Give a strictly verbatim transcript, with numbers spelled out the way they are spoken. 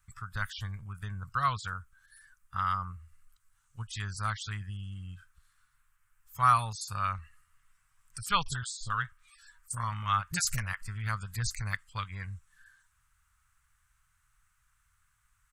protection within the browser, um, which is actually the files, uh, the filters, sorry, from uh, Disconnect. If you have the Disconnect plugin